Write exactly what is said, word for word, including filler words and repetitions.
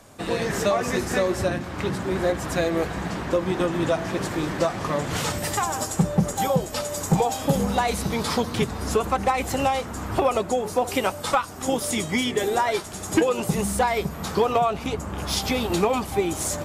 So six so seven, Clicksqueeze Entertainment, w w w dot clicksqueeze dot com. Yo, my whole life's been crooked, so if I die tonight, I wanna go fucking a fat pussy, read the light, guns inside, gun on hit, straight numb face.